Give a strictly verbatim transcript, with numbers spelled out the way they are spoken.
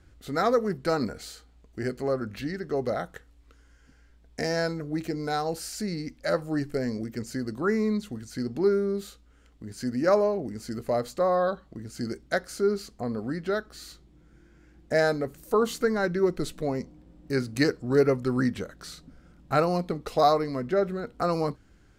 So now that we've done this, we hit the letter G to go back, and we can now see everything. We can see the greens, we can see the blues, we can see the yellow, we can see the five star, we can see the X's on the rejects. And the first thing I do at this point is get rid of the rejects. I don't want them clouding my judgment. I don't want